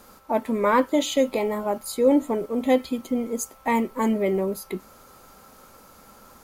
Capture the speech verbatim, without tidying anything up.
Automatische Generation von Untertiteln ist ein Anwendungsgebiet.